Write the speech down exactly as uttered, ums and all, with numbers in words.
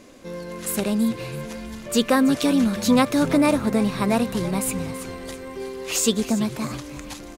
それに時間も距離も気が遠くなるほどに離れていますが、不思議とまた